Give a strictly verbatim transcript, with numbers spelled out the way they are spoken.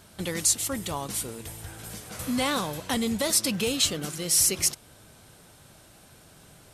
standards for dog food. Now, an investigation of this sixty